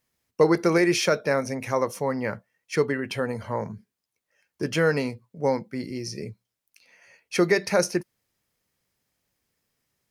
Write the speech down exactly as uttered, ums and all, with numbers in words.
But with the latest shutdowns in California, she'll be returning home. The journey won't be easy. She'll get tested